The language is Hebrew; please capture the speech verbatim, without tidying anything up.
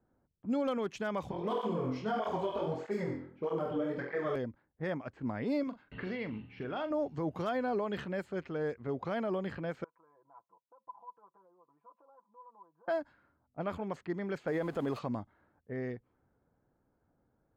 תנו לנו את שני המחוזות, לא תנו לנו, שני המחוזות הרוסים, שעוד מעט אולי נתעכב עליהם, הם עצמאיים, קרים שלנו, ואוקראינה לא נכנסת ל... ואוקראינה לא נכנסת לנאטו. זה פחות או יותר היו הדרישות שלהם, תנו לנו את זה. אנחנו מסכימים לסיים את המלחמה.